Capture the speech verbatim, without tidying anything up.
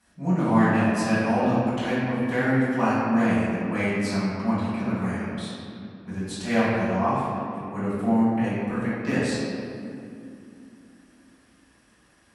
One of our nets had hauled up a type of very flat ray that weighed some twenty kilograms. With its tail cut off, it would have formed a perfect disc.